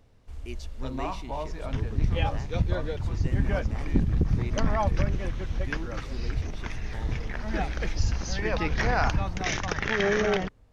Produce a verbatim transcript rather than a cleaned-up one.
It's relationships over time. Yeah, yep, you're good. You're good. Turn around so I can get a good picture of it. Relationships. Yeah. It's ridiculous. Yeah.